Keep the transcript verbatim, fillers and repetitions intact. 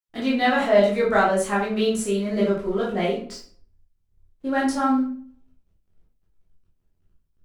And you've never heard of your brothers having been seen in Liverpool of late?" he went on.